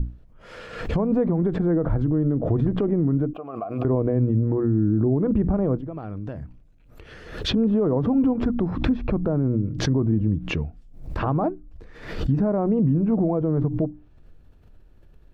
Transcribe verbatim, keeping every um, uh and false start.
현재 경제체제가 가지고 있는 고질적인 문제점을 만들어낸 인물로는 비판의 여지가 많은데 심지어 여성 정책도 후퇴시켰다는 증거들이 좀 있죠. 다만 이 사람이 민주공화정에서